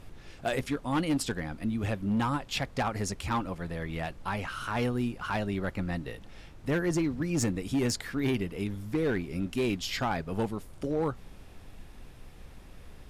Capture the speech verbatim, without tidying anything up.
Uh, if you're on Instagram and you have not checked out his account over there yet, I highly, highly recommend it. There is a reason that he has created a very engaged tribe of over four